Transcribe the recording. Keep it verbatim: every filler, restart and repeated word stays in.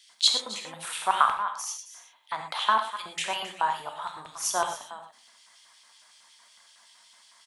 children of frogs, and have been trained by your humble servant.